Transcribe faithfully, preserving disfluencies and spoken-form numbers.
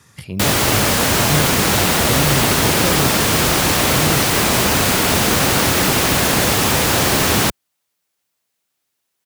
Kinder.